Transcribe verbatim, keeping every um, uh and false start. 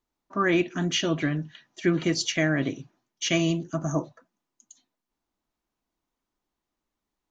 operate on children through his charity, Chain of Hope.